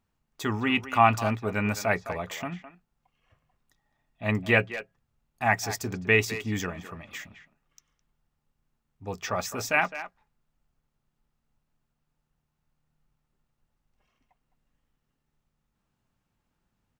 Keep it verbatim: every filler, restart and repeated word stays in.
to read content within the site collection and get access to the basic user information. We'll trust this app.